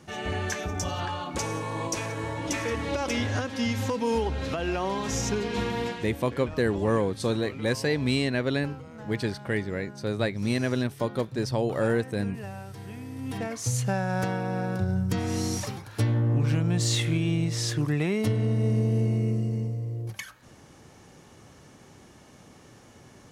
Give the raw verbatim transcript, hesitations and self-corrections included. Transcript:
Qui fait de Paris un petit faubourg de Valence. They fuck up their world. So like, let's say me and Evelyn, which is crazy, right? So it's like me and Evelyn fuck up this whole earth and où je me suis saoulé.